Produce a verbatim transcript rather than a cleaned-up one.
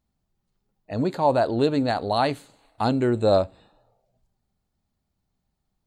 And we call that living that life under the